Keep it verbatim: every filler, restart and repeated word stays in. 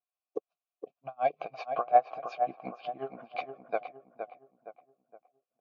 Night is bright and keeping here the